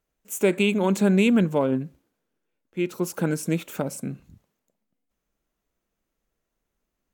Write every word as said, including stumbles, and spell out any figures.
nichts dagegen unternehmen wollen. Petrus kann es nicht fassen.